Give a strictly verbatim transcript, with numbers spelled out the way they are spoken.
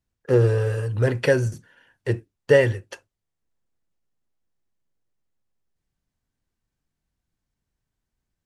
آه، المركز الثالث.